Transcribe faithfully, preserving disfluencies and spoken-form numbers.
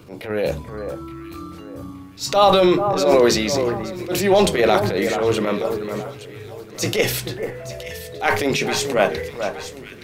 and career. career. Stardom is not always easy, but if you want to be an actor, you should always remember, it's a gift. Acting should be spread.